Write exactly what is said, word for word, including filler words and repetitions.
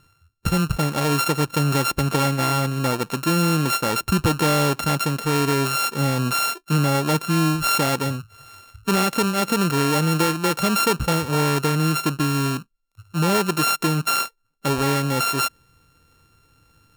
pinpoint all these different things that's been going on, you know, with the game, as far as people go, content creators, and, you know, like you said, and, you know, I can, I can agree. I mean, there, there comes to a point where there needs to be more of a distinct awareness